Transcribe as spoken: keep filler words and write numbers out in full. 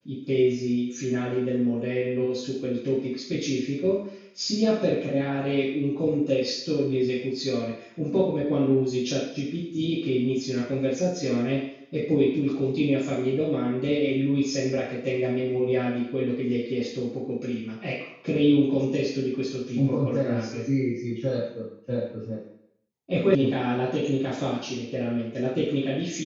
i pesi finali del modello su quel topic specifico, sia per creare un contesto di esecuzione, un po' come quando usi ChatGPT che inizi una conversazione e poi tu continui a fargli domande e lui sembra che tenga memoria di quello che gli hai chiesto poco prima. Ecco, crei un contesto di questo tipo. Un contesto, sì, sì, certo, certo, certo. E quella è la tecnica facile, chiaramente. La tecnica difficile